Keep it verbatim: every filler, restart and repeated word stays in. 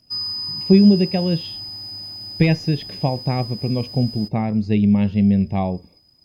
foi uma daquelas peças que faltava para nós completarmos a imagem mental